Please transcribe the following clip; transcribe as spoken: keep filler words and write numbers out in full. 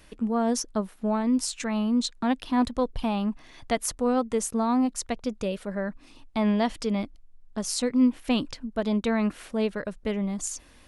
It was of one strange, unaccountable pang that spoiled this long-expected day for her, and left in it a certain faint but enduring flavor of bitterness.